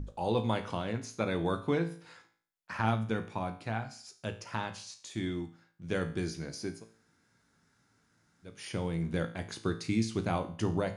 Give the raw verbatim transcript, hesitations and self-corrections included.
all of my clients that I work with have their podcasts attached to their business. It's showing their expertise without direct